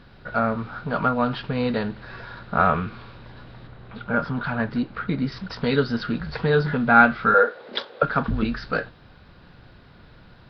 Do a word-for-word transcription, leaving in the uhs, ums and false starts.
Um, got my lunch made, and um, I got some kind of deep, pretty decent tomatoes this week. The tomatoes have been bad for a couple weeks, but